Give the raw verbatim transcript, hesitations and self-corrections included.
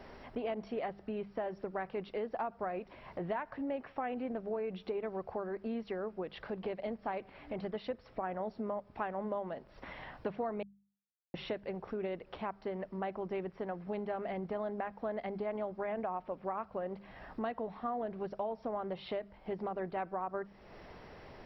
The N T S B says the wreckage is upright. That could make finding the voyage data recorder easier, which could give insight into the ship's finals, mo final moments. The four main The ship included Captain Michael Davidson of Wyndham and Dylan Mecklin and Daniel Randolph of Rockland. Michael Holland was also on the ship. His mother, Deb Roberts,